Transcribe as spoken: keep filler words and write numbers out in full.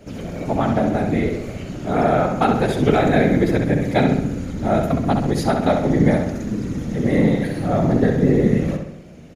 Komandan tadi, uh, pantai sebenarnya ini bisa dijadikan uh, tempat wisata kuliner. Ini uh, menjadi